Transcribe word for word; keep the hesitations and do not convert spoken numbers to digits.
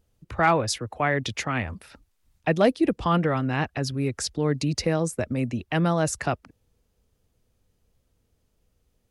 prowess required to triumph. I'd like you to ponder on that as we explore details that made the M L S Cup